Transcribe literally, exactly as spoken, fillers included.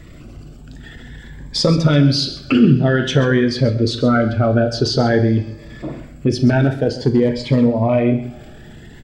Sometimes our acharyas have described how that society is manifest to the external eye